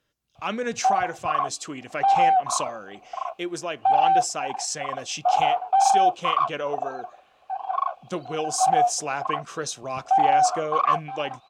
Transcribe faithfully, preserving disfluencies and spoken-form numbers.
I'm going to try to find this tweet. If I can't, I'm sorry. It was like Wanda Sykes saying that she can't, still can't get over the Will Smith slapping Chris Rock fiasco. And like